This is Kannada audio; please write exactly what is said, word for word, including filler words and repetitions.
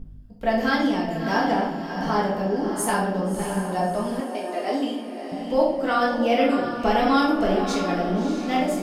ಪ್ರಧಾನಿಯಾಗಿದ್ದಾಗ ಭಾರತವು ಸಾವಿರದ ಒಂಬೈನೂರ ತೊಂಬತ್ತೆಂಟರಲ್ಲಿ ಪೋಖ್ರಾನ್ ಎರಡು ಪರಮಾಣು ಪರೀಕ್ಷೆಗಳನ್ನು ನಡೆಸಿತು.